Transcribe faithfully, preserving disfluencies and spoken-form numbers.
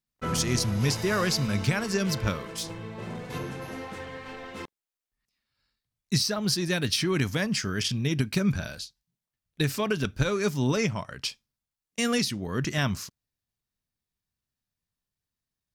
is Mysterious Mechanisms Post. Some say that true adventurers need a compass. They followed the poet of Leyhart. In this word, am